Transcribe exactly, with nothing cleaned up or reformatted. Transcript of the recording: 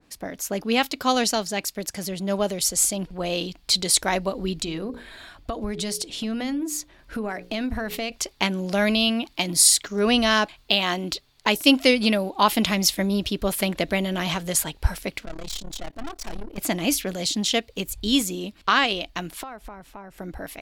experts. Like, we have to call ourselves experts because there's no other succinct way to describe what we do. But we're just humans who are imperfect and learning and screwing up. And I think that, you know, oftentimes for me, people think that Brandon and I have this like perfect relationship. And I'll tell you, it's a nice relationship. It's easy. I am far, far, far from perfect.